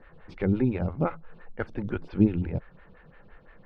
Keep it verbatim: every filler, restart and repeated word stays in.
ska leva efter Guds vilja.